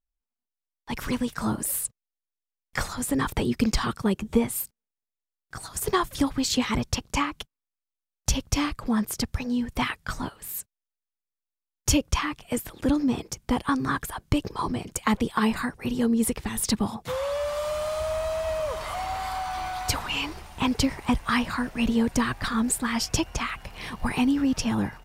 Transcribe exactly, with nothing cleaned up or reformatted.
Like really close. Close enough that you can talk like this. Close enough you'll wish you had a Tic Tac. Tic Tac wants to bring you that close. Tic Tac is the little mint that unlocks a big moment at the iHeartRadio Music Festival. To win, enter at iHeartRadio.com slash Tic Tac or any retailer